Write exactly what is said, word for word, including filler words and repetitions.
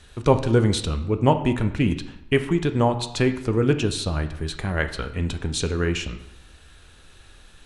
Doctor Livingstone would not be complete if we did not take the religious side of his character into consideration.